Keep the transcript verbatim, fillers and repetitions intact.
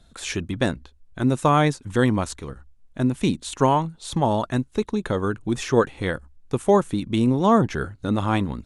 should be bent, and the thighs very muscular, and the feet strong, small, and thickly covered with short hair, the forefeet being larger than the hind ones.